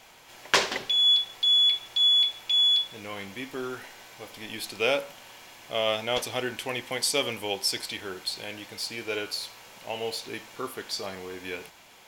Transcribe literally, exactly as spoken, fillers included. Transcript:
Annoying beeper, we'll have to get used to that. Uh, now it's one hundred twenty point seven volts, sixty hertz, and you can see that it's almost a perfect sine wave yet.